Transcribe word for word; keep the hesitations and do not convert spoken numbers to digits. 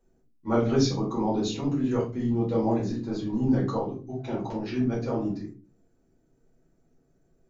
Malgré ces recommandations, plusieurs pays, notamment les États-Unis, n'accordent aucun congé maternité.